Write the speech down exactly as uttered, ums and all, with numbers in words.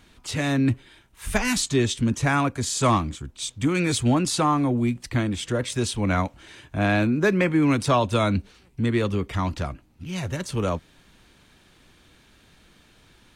ten fastest Metallica songs. We're doing this one song a week to kind of stretch this one out. And then maybe when it's all done, maybe I'll do a countdown. Yeah, that's what I'll...